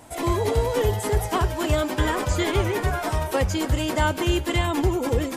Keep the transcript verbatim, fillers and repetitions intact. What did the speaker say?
Să-ți fac voia-mi place, fă ce vrei, dar bei prea mult.